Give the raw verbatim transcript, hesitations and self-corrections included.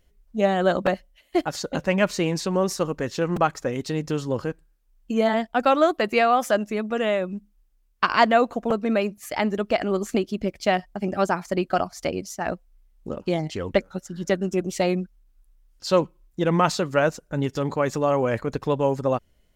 Yeah, a little bit. I've, I think I've seen someone took a picture of him backstage and he does look it. Yeah, I got a little video I'll send to you, but um, I, I know a couple of my mates ended up getting a little sneaky picture. I think that was after he got off stage, so well, yeah, joke. Big if you didn't do the same. So you're a massive Red and you've done quite a lot of work with the club over the last